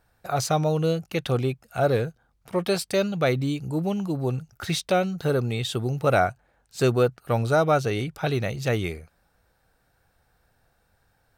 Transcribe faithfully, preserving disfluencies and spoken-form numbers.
आसामावनो कैथलिक आरो प्रटेस्टेन्ट बायदि गुबुन गुबुन खृष्टान धोरोमनि सुबुंफोरा जोबोद रंजा-बाजायै फालिनाय जायो।